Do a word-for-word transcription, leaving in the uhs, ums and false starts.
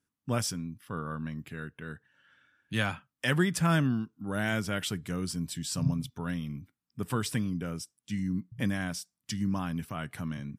lesson for our main character. Yeah. Every time Raz actually goes into someone's brain, the first thing he does, do you and asks, do you mind if I come in?